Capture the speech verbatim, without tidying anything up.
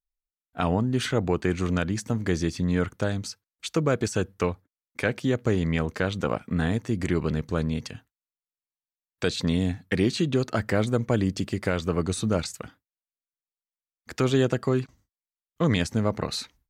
А он лишь работает журналистом в газете «Нью-Йорк Таймс», чтобы описать то, как я поимел каждого на этой грёбаной планете. Точнее, речь идет о каждом политике каждого государства. Кто же я такой? Уместный вопрос.